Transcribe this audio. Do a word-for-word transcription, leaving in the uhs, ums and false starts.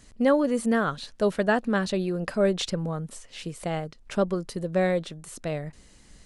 No, it is not, though for that matter you encouraged him once, she said, troubled to the verge of despair.